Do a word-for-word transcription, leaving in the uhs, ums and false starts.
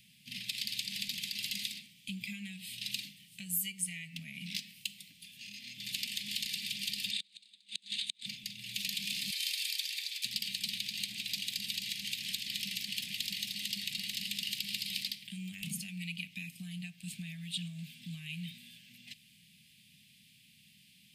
in kind of a zigzag way. And last, I'm going to get back lined up with my original line.